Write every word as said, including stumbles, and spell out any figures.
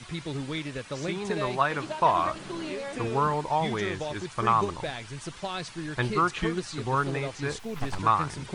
People who waited at the lake Seen today, in the light of thought, the world always is phenomenal, and virtue subordinates it to the mind.